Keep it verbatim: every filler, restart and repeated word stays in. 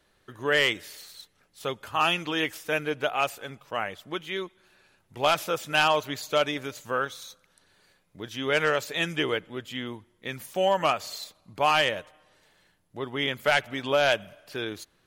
grace so kindly extended to us in Christ. Would you bless us now as we study this verse? Would you enter us into it? Would you inform us by it? Would we in fact be led to